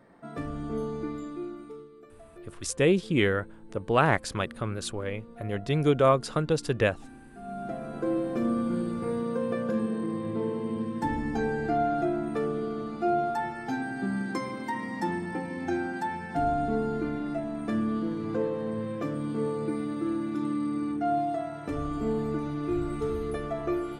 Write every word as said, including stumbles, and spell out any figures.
If we stay here, the blacks might come this way, and their dingo dogs hunt us to death.